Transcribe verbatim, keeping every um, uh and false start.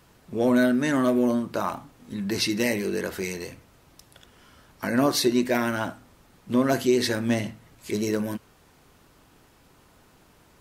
vuole almeno la volontà, il desiderio della fede. Alle nozze di Cana non la chiese a me che gli domandò